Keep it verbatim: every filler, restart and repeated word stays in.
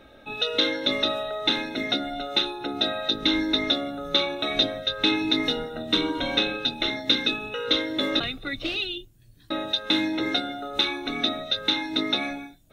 Time for tea.